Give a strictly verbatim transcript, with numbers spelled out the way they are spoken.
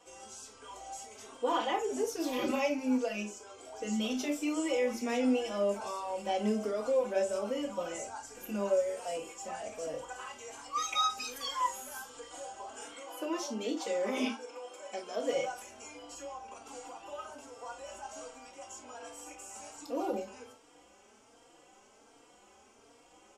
Wow, that this was reminding me, like, the nature feel of it. It reminded me of um that new Girl Girl, Red Velvet, but it's nowhere like that. But so much nature. I love it. Oh.